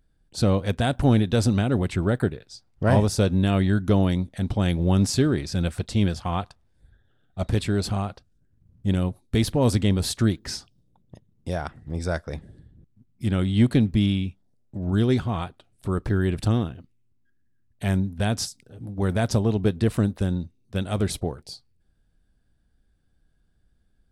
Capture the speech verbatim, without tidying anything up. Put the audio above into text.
So at that point, it doesn't matter what your record is. Right. All of a sudden, now you're going and playing one series. And if a team is hot, a pitcher is hot, you know, baseball is a game of streaks. Yeah, exactly. You know, you can be really hot for a period of time. And that's where that's a little bit different than, than other sports.